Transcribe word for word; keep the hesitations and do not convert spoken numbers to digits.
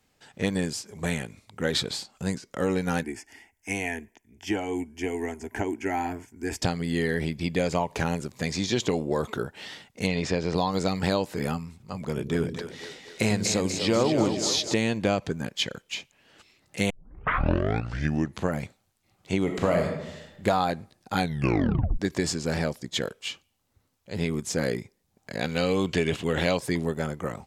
in his, man, gracious, I think it's early nineties. And Joe, Joe runs a coat drive this time of year. He he does all kinds of things. He's just a worker. And he says, as long as I'm healthy, I'm I'm going to do it. And so Joe would stand up in that church and he would pray. He would pray, God, I know that this is a healthy church. And he would say, I know that if we're healthy, we're going to grow.